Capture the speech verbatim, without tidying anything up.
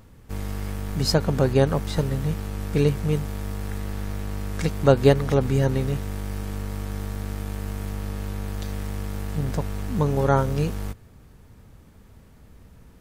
Bisa ke bagian option ini, pilih min, klik bagian kelebihan ini untuk mengurangi